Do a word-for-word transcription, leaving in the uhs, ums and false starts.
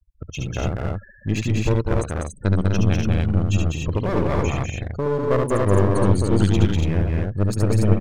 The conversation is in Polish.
odcinka. Jeśli się podcast ten odcinek Ci podobał się, to bardzo gorąco dyskusji w godzinie.